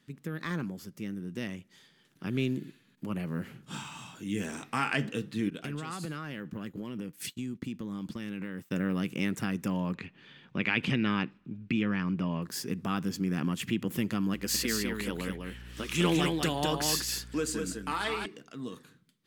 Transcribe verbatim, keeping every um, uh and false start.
Like they're animals at the end of the day. I mean, whatever. Yeah, I, I uh, dude. And I Rob just... and I are like one of the few people on planet Earth that are like anti-dog. Like I cannot be around dogs. It bothers me that much. People think I'm like a serial, a serial killer. killer. Like you don't, like, you don't like dogs? dogs? Listen, Listen I, I look.